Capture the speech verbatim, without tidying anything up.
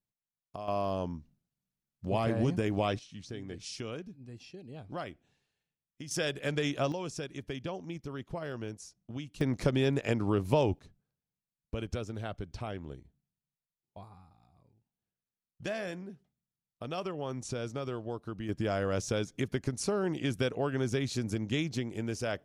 Um, why okay. would they? Why are you saying they should? They should, yeah. Right. He said, and they uh, Lois said, if they don't meet the requirements, we can come in and revoke, but it doesn't happen timely. Wow. Then another one says, another worker bee at the I R S says, if the concern is that organizations engaging in this act